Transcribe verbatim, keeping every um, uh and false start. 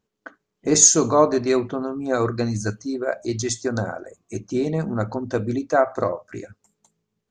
Esso gode di autonomia organizzativa e gestionale e tiene una contabilità propria.